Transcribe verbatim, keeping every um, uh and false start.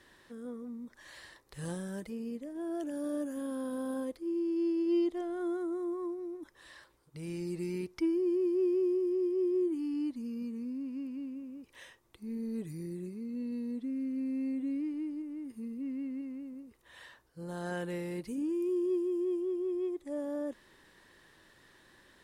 Da dee da da da dee dum, dee dee dee dee dee dee dee dee la dee dee da.